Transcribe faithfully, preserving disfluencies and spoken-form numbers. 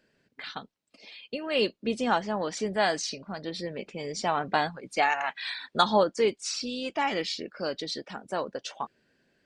抗。因为毕竟好像我现在的情况就是每天下完班回家，然后最期待的时刻就是躺在我的床